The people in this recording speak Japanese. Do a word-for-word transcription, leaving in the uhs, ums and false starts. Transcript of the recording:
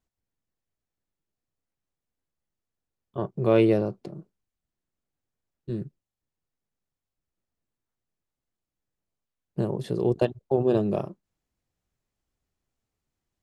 あ、外野だった。うん。なるほど。ちょっと大谷ホームランが